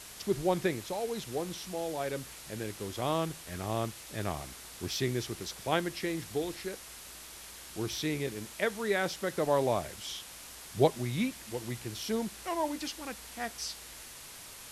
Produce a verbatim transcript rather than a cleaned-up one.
It's with one thing. It's always one small item, and then it goes on and on and on. We're seeing this with this climate change bullshit. We're seeing it in every aspect of our lives. What we eat, what we consume. No, no, we just want to tax